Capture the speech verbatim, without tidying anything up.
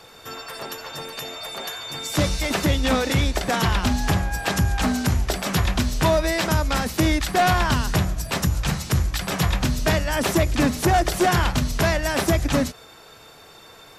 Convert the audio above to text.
Sé que señorita, muove mamacita, bella secretezza, bella secretezza.